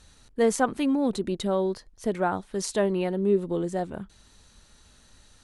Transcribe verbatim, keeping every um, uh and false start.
"There's something more to be told," said Ralph, as stony and immovable as ever.